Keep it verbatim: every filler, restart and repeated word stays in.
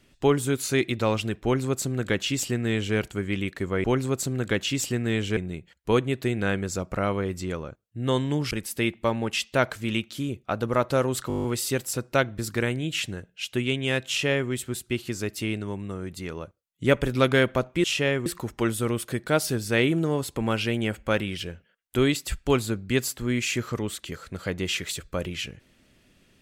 Пользуются и должны пользоваться многочисленные жертвы Великой войны, пользоваться многочисленные жертвы, поднятые нами за правое дело. Но нужно предстоит помочь так велики, а доброта русского сердца так безгранична, что я не отчаиваюсь в успехе затеянного мною дела. Я предлагаю подписать иску в пользу русской кассы взаимного вспоможения в Париже, то есть в пользу бедствующих русских, находящихся в Париже.